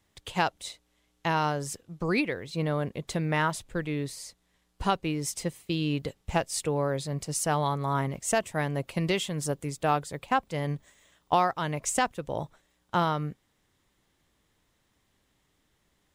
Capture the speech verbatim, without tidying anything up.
kept as breeders, you know, and to mass produce puppies to feed pet stores and to sell online, et cetera. And the conditions that these dogs are kept in are unacceptable. Um,